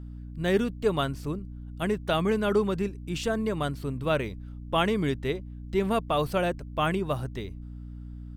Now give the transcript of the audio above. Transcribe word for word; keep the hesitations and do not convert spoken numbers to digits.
नैऋत्य मान्सून आणि तामिळनाडूमधील ईशान्य मान्सूनद्वारे पाणी मिळते तेव्हा पावसाळ्यात पाणी वाहते.